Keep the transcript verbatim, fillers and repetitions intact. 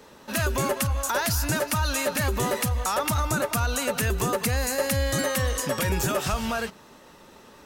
देबो ऐसने पाली देबो आम अमर पाली देबो गे बंजो हमर